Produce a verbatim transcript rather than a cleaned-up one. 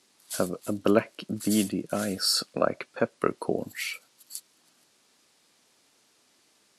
Have a black beady eyes like peppercorns.